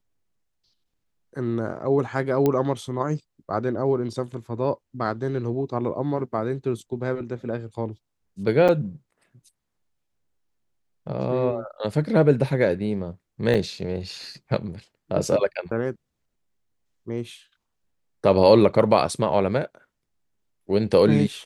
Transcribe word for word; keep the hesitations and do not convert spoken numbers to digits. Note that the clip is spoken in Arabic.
ان اول حاجه اول قمر صناعي، بعدين اول انسان في الفضاء، بعدين الهبوط على القمر، بعدين تلسكوب هابل ده في الاخر خالص. بجد؟ اه، امم انا فاكر هبل ده حاجة قديمة. ماشي ماشي، كمل. هسألك انا. تمام. ماشي. طب هقول لك اربع اسماء علماء، وانت قول لي ماشي.